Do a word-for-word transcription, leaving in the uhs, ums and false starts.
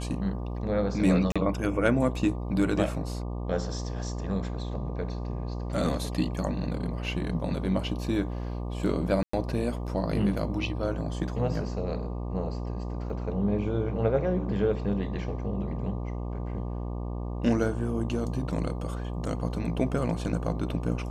Si. Mmh. Ouais, ouais, mais on était rentré vraiment à pied de la ouais. Défense. Ouais, ça c'était, c'était long, je sais pas si tu t'en rappelles. C'était, c'était ah non, c'était hyper long. On avait marché, bah, on avait marché tu sais, sur, vers Nanterre pour arriver mmh. vers Bougival et ensuite revenir. Ouais, c'est ça. Non, c'était, c'était très très long. Mais je... on avait regardé où déjà la finale de la Ligue des Champions en deux mille vingt, je me rappelle plus. On l'avait regardé dans, l'appart... dans l'appartement de ton père, l'ancien appart de ton père, je crois.